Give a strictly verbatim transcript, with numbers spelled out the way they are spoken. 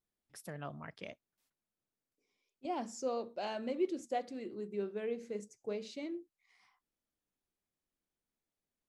external market? Yeah, so uh, maybe to start with, with your very first question,